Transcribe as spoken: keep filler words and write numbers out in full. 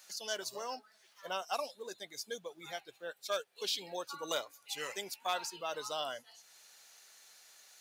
on that as well. And I, I don't really think it's new, but we have to start pushing more to the left. Sure. Things privacy by design.